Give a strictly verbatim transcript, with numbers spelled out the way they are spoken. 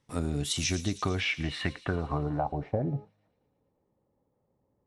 Euh, si je décoche les secteurs euh, La Rochelle,